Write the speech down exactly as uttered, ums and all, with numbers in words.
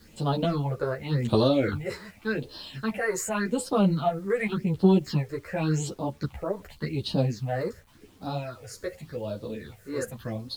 and I know all about you. Hello. Good. Okay, so this one I'm really looking forward to because of the prompt that you chose, Maeve. Uh, a spectacle, I believe, yeah. was the prompt.